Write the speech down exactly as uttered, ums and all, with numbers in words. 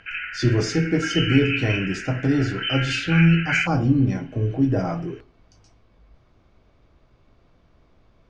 Se você perceber que ainda está preso, adicione a farinha com cuidado.